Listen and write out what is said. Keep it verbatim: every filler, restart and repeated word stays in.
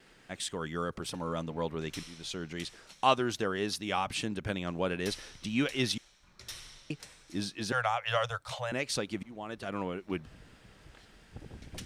Mexico or Europe or somewhere around the world where they can do the surgeries. Others, there is the option depending on what it is. Do you is is is there an are there clinics like if you wanted to, I don't know what it would